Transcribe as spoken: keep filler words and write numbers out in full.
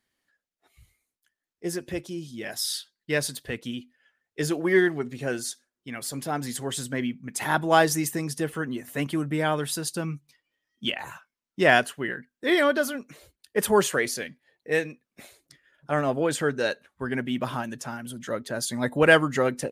Is it picky? Yes. Yes, it's picky. Is it weird with because, you know, sometimes these horses maybe metabolize these things different and you think it would be out of their system? Yeah. Yeah, it's weird. You know, it doesn't, it's horse racing. And I don't know, I've always heard that we're going to be behind the times with drug testing. Like whatever drug te-